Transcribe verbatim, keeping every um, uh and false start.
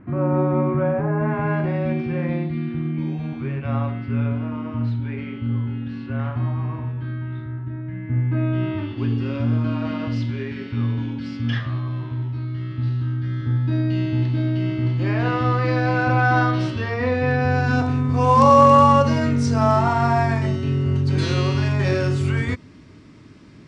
for anything, moving up the speed of sound, with the speed of sound. And yet I'm still holding tight till this dream.